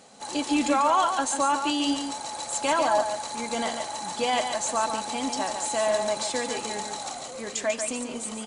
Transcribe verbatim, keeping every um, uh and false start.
If you draw a sloppy scallop, you're going to get a sloppy pen tuck, so make sure that your, your tracing is neat.